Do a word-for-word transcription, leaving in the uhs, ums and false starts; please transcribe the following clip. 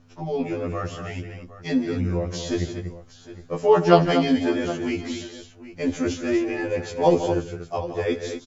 School University in New York City. Before jumping into this week's interesting and explosive updates,